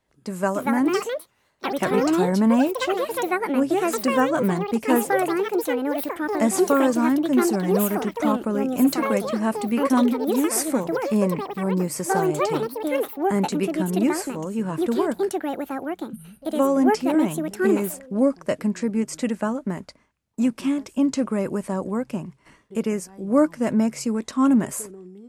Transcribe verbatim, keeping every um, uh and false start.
Development? Development? At retirement, At retirement age? age? Yes, development. Well, yes, development, because as far as I'm concerned, in order to properly, as far as I'm concerned, in order to properly integrate, you have to become useful in your new society. And to become useful, you have to work. Integrate without working. It is Volunteering work that is work that contributes to development. You can't integrate without working. It is work that makes you autonomous.